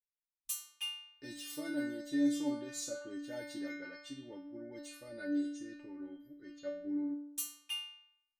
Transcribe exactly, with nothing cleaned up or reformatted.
Ekifaananyi eky'ensonda essatu ekya kiragala kiri waggulu w'ekifaananyi ekyetooloovu ekya bbululu.